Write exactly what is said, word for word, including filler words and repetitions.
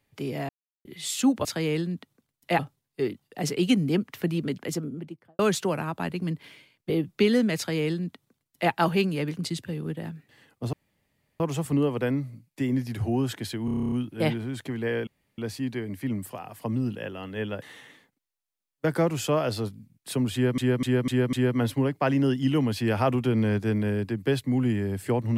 det er super materialen er øh, altså ikke nemt, fordi med, altså, det kræver et stort arbejde, ikke? Men med billedmaterialen er afhængig af, hvilken tidsperiode det er. Og så har du så fundet ud af, hvordan det inde i dit hoved skal se ud. Ja. Skal vi lade, lad os sige, det er en film fra, fra middelalderen, eller... Hvad gør du så, altså, som du siger, siger, siger, siger, siger man smutter ikke bare lige ned i Illum og siger, har du den, den, den bedst mulige fjorten